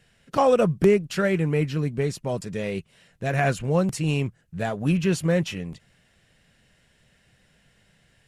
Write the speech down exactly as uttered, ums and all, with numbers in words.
Call it a big trade in Major League Baseball today that has one team that we just mentioned